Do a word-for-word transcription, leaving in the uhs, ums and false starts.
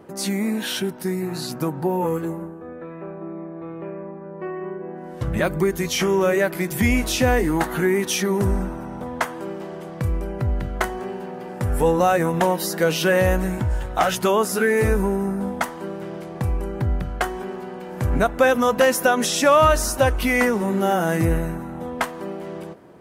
тішитись до болю. Якби ти чула, як від відчаю кричу, волаю, мов скажений, аж до зриву. Напевно, десь там щось таки лунає,